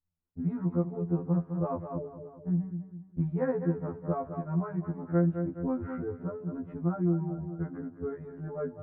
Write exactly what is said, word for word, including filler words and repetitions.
вижу какую-то заставку. И я этой заставки на маленьком экранчике планшета начинаю, как говорится, изливать